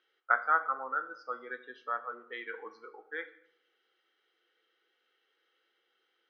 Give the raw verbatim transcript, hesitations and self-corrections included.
قطر همانند سایر کشورهای غیر عضو اوپک